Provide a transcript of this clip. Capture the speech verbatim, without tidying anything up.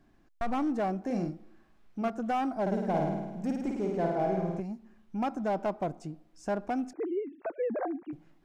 अब हम जानते हैं मतदान अधिकारी द्वितीय के क्या कार्य होते हैं। मतदाता पर्ची, सरपंच